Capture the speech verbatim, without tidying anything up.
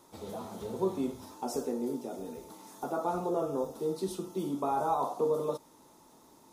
हजर होतील असं त्यांनी विचारलेलं आहे. आता पहा मुलांनो, त्यांची सुट्टी बारा ऑक्टोबरला